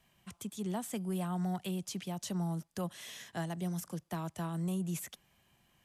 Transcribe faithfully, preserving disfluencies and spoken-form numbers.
La seguiamo e ci piace molto, uh, l'abbiamo ascoltata nei dischi